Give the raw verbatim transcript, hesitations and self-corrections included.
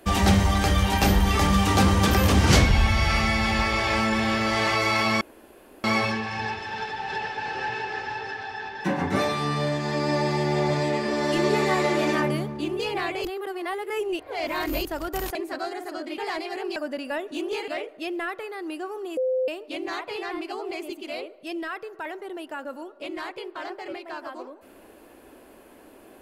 சகோதர சகோதர சகோதரிகள் அனைவரும் சகோதரிகள் இந்தியர்கள், என் நாட்டை நான் மிகவும் நேசிக்கிறேன். என் நாட்டை நான் மிகவும் நேசிக்கிறேன். என் நாட்டின் பழம்பெருமைக்காகவும் என் நாட்டின் பழம்பெருமைக்காகவும்